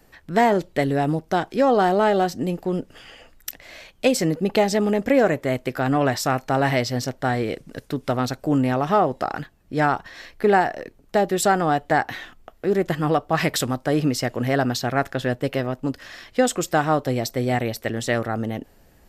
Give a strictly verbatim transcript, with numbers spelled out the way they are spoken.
välttelyä, mutta jollain lailla niin kuin, ei se nyt mikään semmoinen prioriteettikaan ole saattaa läheisensä tai tuttavansa kunnialla hautaan. Ja kyllä täytyy sanoa, että yritän olla paheksumatta ihmisiä, kun he elämässään ratkaisuja tekevät, mutta joskus tämä hautajaisten järjestelyn seuraaminen